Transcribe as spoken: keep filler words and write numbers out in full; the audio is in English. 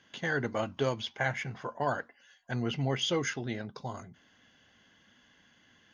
cared about Dove's passion for art and was more socially inclined.